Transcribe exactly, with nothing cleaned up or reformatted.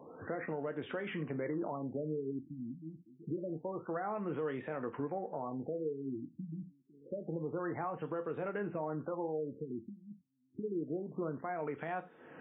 Congressional Registration Committee on January eighteenth, given first round Missouri Senate approval on February eighteenth, sent to the Missouri House of Representatives on February twenty-second, agreed to and finally passed